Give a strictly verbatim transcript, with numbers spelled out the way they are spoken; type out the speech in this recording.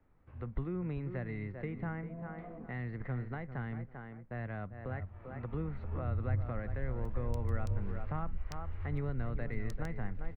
The blue means that it is daytime, and as it becomes nighttime, that uh, black, the blue, uh, the black spot right there will go over up in the top, and you will know that it is nighttime.